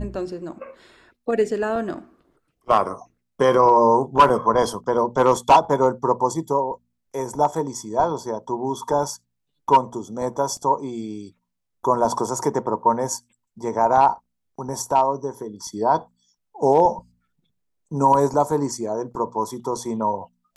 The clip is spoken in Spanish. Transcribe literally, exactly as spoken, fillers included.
Entonces, no. Por ese lado, no. Claro, pero bueno, por eso, pero, pero está, pero el propósito es la felicidad, o sea, tú buscas con tus metas to- y con las cosas que te propones llegar a un estado de felicidad o no es la felicidad el propósito, sino